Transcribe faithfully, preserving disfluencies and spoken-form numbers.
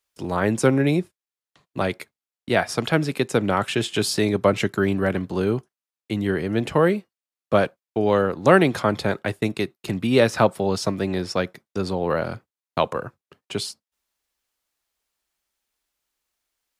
lines underneath. Like, yeah, sometimes it gets obnoxious just seeing a bunch of green, red, and blue in your inventory. But for learning content, I think it can be as helpful as something as like the Zulrah helper. Just